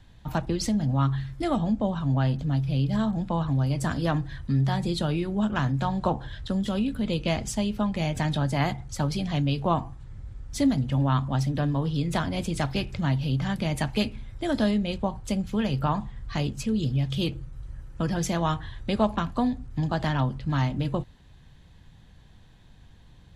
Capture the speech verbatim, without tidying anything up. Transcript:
發表聲明話，呢個恐怖行為同埋其他恐怖行為嘅責任唔單止在於烏克蘭當局，仲在於佢哋嘅西方嘅贊助者，首先係美國。聲明仲話，華盛頓冇譴責呢一次襲擊同埋其他嘅襲擊，呢個對美國政府嚟講係昭然若揭。路透社話，美國白宮五個大樓同埋美國